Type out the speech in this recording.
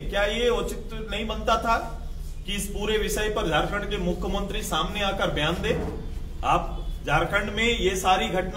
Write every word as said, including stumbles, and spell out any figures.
क्या ये उचित नहीं बनता था कि इस पूरे विषय पर झारखंड के मुख्यमंत्री सामने आकर बयान दे? आप झारखंड में ये सारी घटना